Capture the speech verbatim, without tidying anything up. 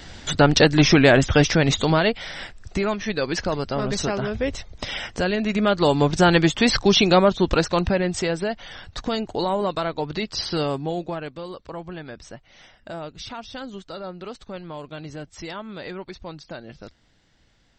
დამჭედლიშვილი არის დღეს ჩვენი სტუმარი. დილა მშვიდობის ქალბატონო. მოგესალმებით. ძალიან დიდი მადლობა მობრძანებისთვის. გუშინ გამართულ პრესკონფერენციაზე თქვენ კვლავ ლაპარაკობდით მოუგვარებელ პრობლემებზე. შარშან ზუსტად ამ დროს თქვენმა ორგანიზაციამ ევროპის ფონდთან ერთად